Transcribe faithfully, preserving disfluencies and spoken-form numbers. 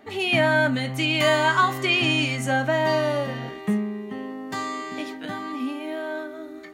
Hier mit dir auf dieser Welt.